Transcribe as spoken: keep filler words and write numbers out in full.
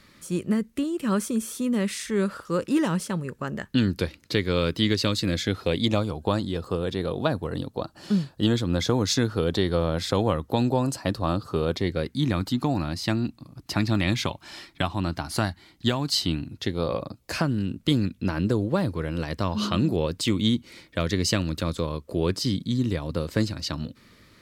那第一条信息呢是和医疗项目有关的。嗯，对，这个第一个消息呢是和医疗有关，也和这个外国人有关。嗯，因为什么呢？首尔市和这个首尔观光财团和这个医疗机构呢相强强联手，然后呢打算邀请这个看病难的外国人来到韩国就医，然后这个项目叫做国际医疗的分享项目。